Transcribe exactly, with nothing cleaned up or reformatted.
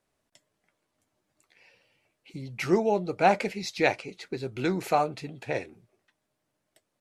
He drew on the back of his jacket with a blue fountain pen.